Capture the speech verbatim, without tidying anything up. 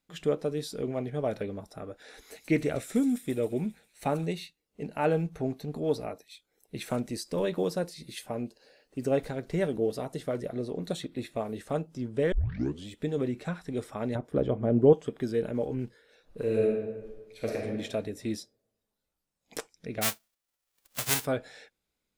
gestört, dass ich es irgendwann nicht mehr weitergemacht habe. G T A fünf wiederum fand ich in allen Punkten großartig. Ich fand die Story großartig, ich fand die drei Charaktere großartig, weil sie alle so unterschiedlich waren. Ich fand die Welt, ich bin über die Karte gefahren, ihr habt vielleicht auch meinen Roadtrip gesehen, einmal um, äh, ich weiß gar nicht, wie die Stadt jetzt hieß. Egal. Auf jeden Fall